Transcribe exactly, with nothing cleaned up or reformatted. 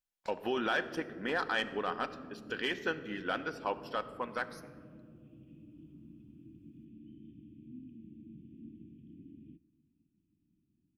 Obwohl Leipzig mehr Einwohner hat, ist Dresden die Landeshauptstadt von Sachsen.